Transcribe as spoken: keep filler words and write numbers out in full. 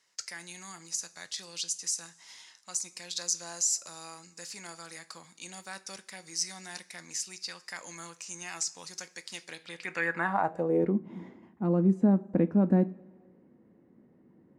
tkaninu a mne sa páčilo, že ste sa vlastne každá z vás uh, definovali ako inovátorka, vizionárka, mysliteľka, umelkyňa a spolu to tak pekne preplietli do jedného ateliéru. Ale vy sa prekladáte